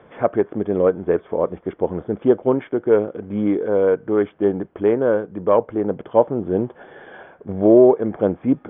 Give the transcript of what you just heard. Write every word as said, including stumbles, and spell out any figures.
Ich habe jetzt mit den Leuten selbst vor Ort nicht gesprochen. Es sind vier Grundstücke, die äh, durch die Pläne, die Baupläne betroffen sind, wo im Prinzip